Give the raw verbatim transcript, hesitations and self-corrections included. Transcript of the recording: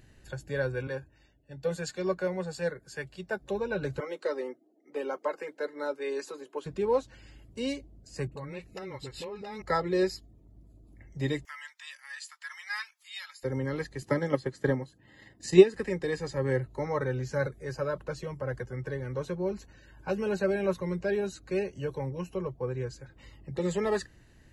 nuestras tiras de L E D. Entonces, ¿qué es lo que vamos a hacer? Se quita toda la electrónica de, de la parte interna de estos dispositivos y se conectan o se soldan cables directamente a esta terminal y a las terminales que están en los extremos. Si es que te interesa saber cómo realizar esa adaptación para que te entreguen doce volts, házmelo saber en los comentarios que yo con gusto lo podría hacer. Entonces, una vez